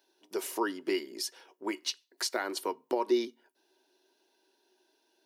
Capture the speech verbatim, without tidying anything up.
the three B's, which stands for body,